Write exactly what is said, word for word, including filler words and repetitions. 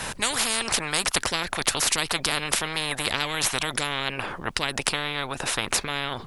"No hand can make the clock which will strike again for me the hours that are gone," replied the carrier with a faint smile.